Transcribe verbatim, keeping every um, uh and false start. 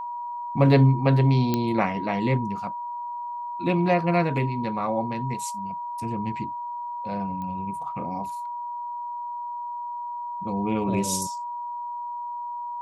มันจะมันจะมีหลายหลายเล่มอยู่ครับเล่มแรกก็น่าจะเป็น In the Mouth of Madness นะครับถ้าจะไม่ผิดเอ่อ Lovecraft โนเวล เอ ลิสต์ อ